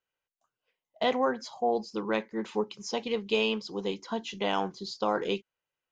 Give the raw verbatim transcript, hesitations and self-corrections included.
Edwards holds the record for consecutive games with a touchdown to start a career.